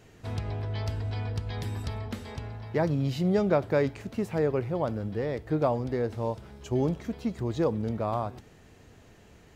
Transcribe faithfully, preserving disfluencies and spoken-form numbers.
약 이십 년 가까이 큐티 사역을 해왔는데 그 가운데에서 좋은 큐티 교재 없는가